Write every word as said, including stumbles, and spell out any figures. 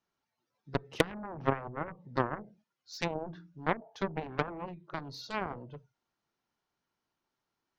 The camel driver, though, seemed not to be very concerned.